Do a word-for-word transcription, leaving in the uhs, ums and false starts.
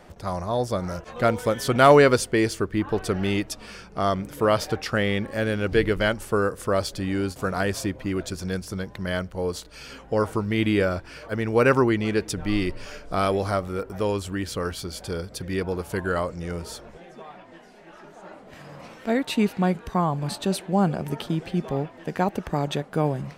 town halls on the Gunflint. So now we have a space for people to meet, um, for us to train, and in a big event for, for us to use for an I C P, which is an incident command post, or for media. I mean, whatever we need it to be, uh, we'll have the, those resources to, to be able to figure out and use. Fire Chief Mike Prom was just one of the key people that got the project going.